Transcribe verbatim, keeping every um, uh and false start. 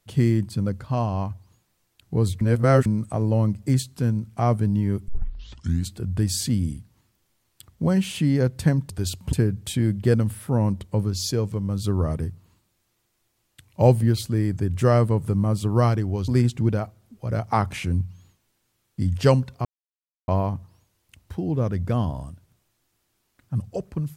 kids in the car was diversion along Eastern Avenue, East D C, when she attempted to get in front of a silver Maserati. Obviously, the driver of the Maserati was pleased with her, with her action. He jumped out of the car, pulled out a gun, and opened